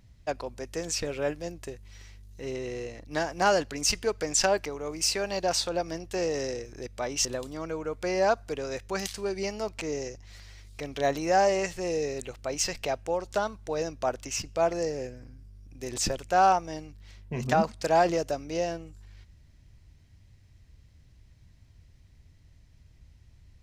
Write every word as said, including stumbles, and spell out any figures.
la competencia realmente. Eh, na- nada, al principio pensaba que Eurovisión era solamente de, de países de la Unión Europea, pero después estuve viendo que, que en realidad es de los países que aportan, pueden participar del del certamen. Está Ujú. Australia también.